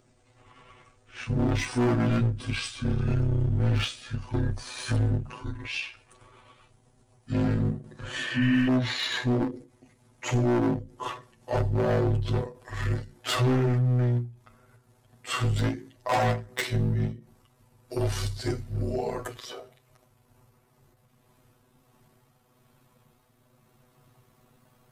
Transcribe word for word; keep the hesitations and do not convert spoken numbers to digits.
Suas variantes seriam Mystical Thinkers and he also talk about the returning to the alchemy of the world.